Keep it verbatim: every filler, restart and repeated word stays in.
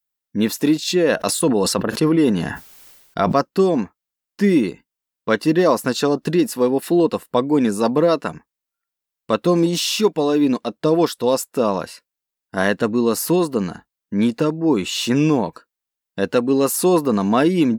не встречая особого сопротивления. А потом ты потерял сначала треть своего флота в погоне за братом, потом еще половину от того, что осталось. А это было создано не тобой, щенок. Это было создано моим